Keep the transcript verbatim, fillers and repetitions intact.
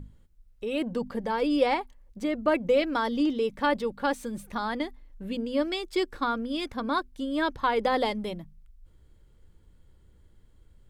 एह् दुखदाई ऐ जे बड्डे माली लेखा जोखा संस्थान विनियमें च खामियें थमां कि'यां फायदा लैंदे न।